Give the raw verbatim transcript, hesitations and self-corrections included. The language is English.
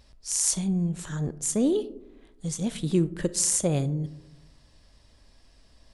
Sin, Fancy, as if you could sin.